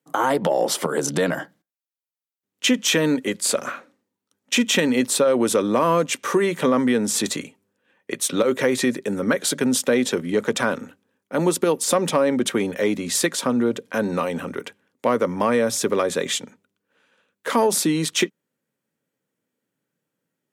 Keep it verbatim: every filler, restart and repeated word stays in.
eyeballs for his dinner. Chichen Itza. Chichen Itza was a large pre-Columbian city. It's located in the Mexican state of Yucatan and was built sometime between A D six hundred and nine hundred by the Maya civilization. Carl sees Chichen